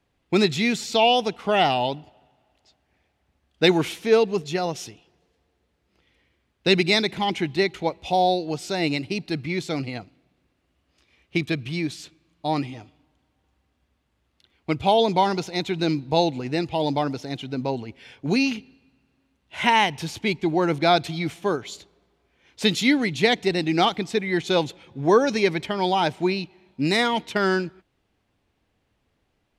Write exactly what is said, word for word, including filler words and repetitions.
When the Jews saw the crowd, they were filled with jealousy. They began to contradict what Paul was saying and heaped abuse on him. Heaped abuse on him. When Paul and Barnabas answered them boldly, then Paul and Barnabas answered them boldly, "We had to speak the word of God to you first. Since you rejected and do not consider yourselves worthy of eternal life, we now turn